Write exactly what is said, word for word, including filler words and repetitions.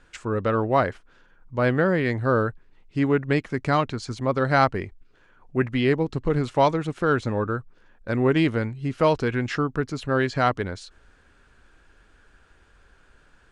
for a better wife. By marrying her, he would make the Countess, his mother, happy, would be able to put his father's affairs in order, and would even, he felt it, ensure Princess Mary's happiness.